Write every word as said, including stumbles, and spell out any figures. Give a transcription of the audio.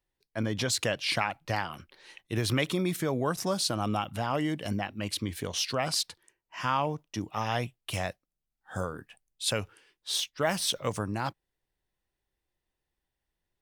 and they just get shot down. It is making me feel worthless and I'm not valued, and that makes me feel stressed. How do I get heard? So stress over not